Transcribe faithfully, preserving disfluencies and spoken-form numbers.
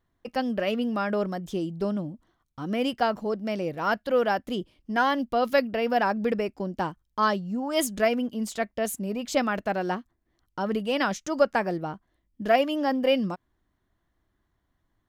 ಏಕಂಗ್ driving ಮಾಡೋರ್ ಮಧ್ಯೆ ಇದ್ದೋನು ಅಮೆರಿಕಾಗ್ ಹೋದ್ಮೇಲೆ ರಾತ್ರೋರಾತ್ರಿ ನಾನ್ ಪರ್ಫೆಕ್ಟ್ ಡ್ರೈವರ್ ಆಗ್ಬಿಡ್ಬೇಕೂಂತ ಆ ಯು.ಎಸ್. ಡ್ರೈವಿಂಗ್ ಇನ್ಸ್‌ಟ್ರಕ್ಟರ್ಸ್ ನಿರೀಕ್ಷೆ ಮಾಡ್ತಾರಲ, ಅವ್ರಿಗೇನ್ ಅಷ್ಟೂ ಗೊತ್ತಾಗಲ್ವಾ? ಡ್ರೈವಿಂಗ್ ಅಂದ್ರೇನ್ ಮ